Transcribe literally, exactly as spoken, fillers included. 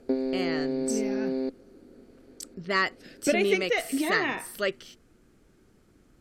And yeah. that to but me makes that, yeah. sense. Like,